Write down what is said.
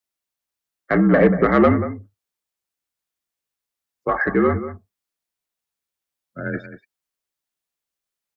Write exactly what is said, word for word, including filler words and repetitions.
هل لعبت هالاند؟ صح كده؟ ماشي.